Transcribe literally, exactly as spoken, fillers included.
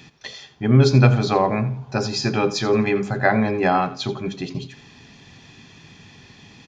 Wir müssen dafür sorgen, dass sich Situationen wie im vergangenen Jahr zukünftig nicht